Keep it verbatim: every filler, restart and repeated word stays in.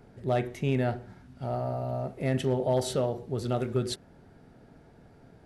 Like Tina, uh, Angelo also was another good